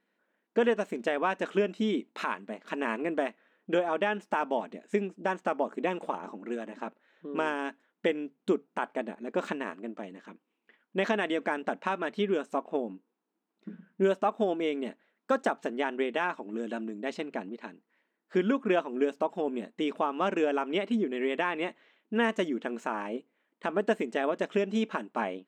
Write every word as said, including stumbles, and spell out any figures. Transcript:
ก็เลยตัดสินใจว่าจะเคลื่อนที่ผ่านไปขนานกันไปโดยเอาด้านสตาร์บอร์ดเนี่ยซึ่งด้านสตาร์บอร์ดคือด้านขวาของเรือนะครับมาเป็นจุดตัดกันอ่ะแล้วก็ขนานกันไปนะครับในขณะเดียวกันตัดภาพมาที่เรือสต็อกโฮล์มเรือสต็อกโฮล์มเองเนี่ยก็จับสัญญาณเรดาร์ของเรือลำนึงได้เช่นกันพี่ทันคือลูกเรือของเรือสต็อกโฮล์มเนี่ยตีความว่าเรือลำเนี้ยที่อยู่ในเรดาร์เนี้ยน่าจะอยู่ทางซ้ายทำให้ตัดสินใจว่าจะเคลื่อนที่ผ่านไป